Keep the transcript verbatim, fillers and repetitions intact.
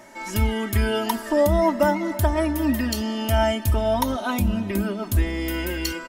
Dù đường phố vắng tanh đừng ngại có anh đưa về,